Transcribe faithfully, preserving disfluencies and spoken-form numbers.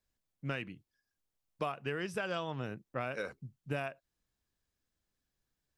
maybe. But there is that element, right, yeah. that